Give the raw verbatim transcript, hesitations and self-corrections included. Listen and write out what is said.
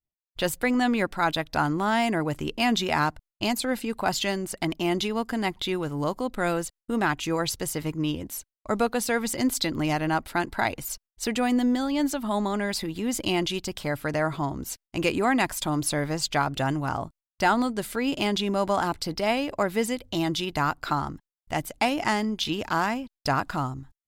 Just bring them your project online or with the Angie app, answer a few questions, and Angie will connect you with local pros who match your specific needs. Or book a service instantly at an upfront price. So join the millions of homeowners who use Angie to care for their homes and get your next home service job done well. Download the free Angie mobile app today or visit Angie dot com. That's A N G I dot com.